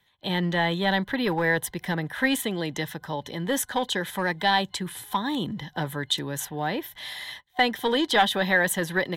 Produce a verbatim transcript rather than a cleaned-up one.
And uh, yet I'm pretty aware it's become increasingly difficult in this culture for a guy to find a virtuous wife. Thankfully, Joshua Harris has written